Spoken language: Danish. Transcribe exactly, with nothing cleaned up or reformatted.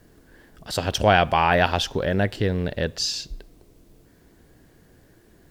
Og så tror jeg bare, at jeg har skulle anerkende, at